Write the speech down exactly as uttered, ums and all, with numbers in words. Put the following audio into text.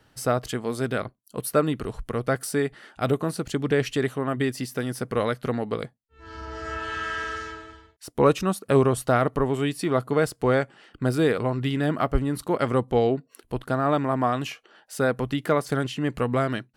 tři vozidel, odstavný pruh pro taxi a dokonce přibude ještě rychlonabíjecí stanice pro elektromobily. Společnost Eurostar, provozující vlakové spoje mezi Londýnem a pevninskou Evropou pod kanálem La Manche, se potýkala s finančními problémy.